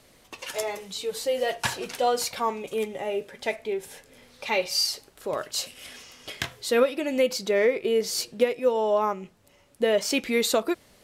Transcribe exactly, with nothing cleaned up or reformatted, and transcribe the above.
and you'll see that it does come in a protective case for it. So what you're going to need to do is get your um, the C P U socket,